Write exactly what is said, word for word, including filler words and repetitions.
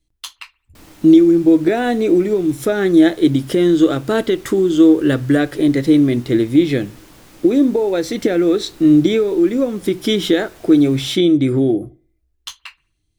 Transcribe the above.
Ni wimbo gani uliomfanya Eddy Kenzo apate tuzo la Black Entertainment Television? Wimbo wa City Hallos ndio uliomfikisha kwenye ushindi huu.